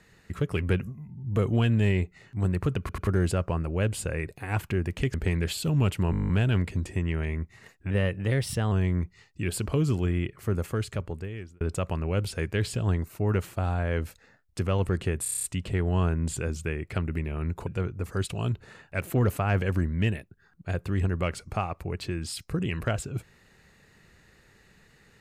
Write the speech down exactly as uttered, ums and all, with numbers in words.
quickly. But but when they when they put the pre-orders up on the website after the Kick campaign, there's so much momentum continuing that they're selling, you know, supposedly for the first couple of days that it's up on the website, they're selling four to five developer kits, D K ones as they come to be known, the, the first one, at four to five every minute at three hundred bucks a pop, which is pretty impressive.